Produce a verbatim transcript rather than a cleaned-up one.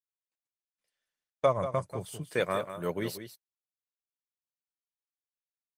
Par un parcours souterrain, le ruisseau